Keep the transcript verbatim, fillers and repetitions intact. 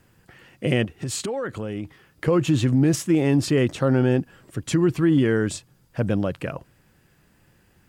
And historically, coaches who've missed the N C double A tournament for two or three years have been let go.